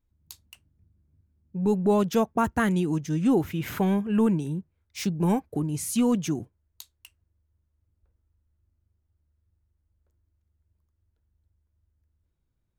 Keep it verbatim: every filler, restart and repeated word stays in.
Gbogbo ọjọ́ pátá ni òjò yóò fi fọ́n lónìí, ṣùgbọ́n kò ní sí òjò.